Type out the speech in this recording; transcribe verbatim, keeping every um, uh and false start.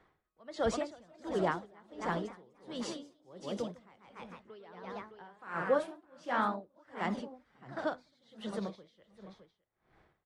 我们首先请陆洋分享一组最新国际动态。陆洋，呃，法国宣布向乌克兰提供坦克，是不是这么回事？这么回事？